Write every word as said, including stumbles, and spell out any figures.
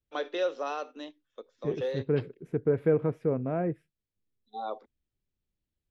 mais pesado, né? Facção já Você é. prefere, você prefere Racionais? Ah,